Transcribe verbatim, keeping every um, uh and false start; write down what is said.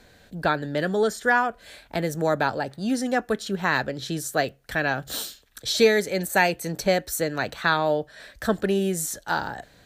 gone the minimalist route and is more about like using up what you have. And she's like kind of shares insights and tips and like how companies uh